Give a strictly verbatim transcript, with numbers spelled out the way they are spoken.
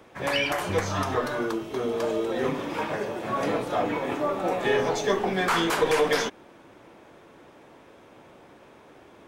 えー、懐かしい曲よんきの解説になりました。えー、はちきょくめにお届けします。